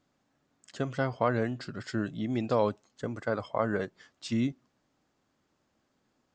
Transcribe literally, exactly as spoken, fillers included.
柬埔寨华人指的是移民到柬埔寨的华人，即